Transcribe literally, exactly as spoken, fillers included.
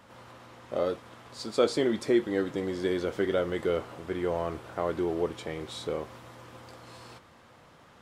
Uh, since I seem to be taping everything these days, I figured I'd make a video on how I do a water change. So